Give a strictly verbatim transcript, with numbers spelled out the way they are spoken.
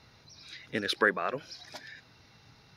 in a spray bottle.